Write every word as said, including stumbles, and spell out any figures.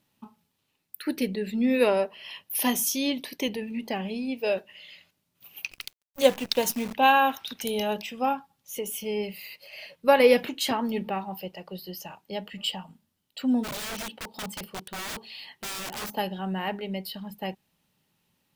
Tout est devenu euh, facile, tout est devenu, t'arrives, euh, il n'y a plus de place nulle part, tout est, euh, tu vois, c'est, c'est... Voilà, il n'y a plus de charme nulle part en fait à cause de ça. Il n'y a plus de charme. Tout le monde vient juste pour prendre ses photos, euh, Instagrammables, les mettre sur Instagram.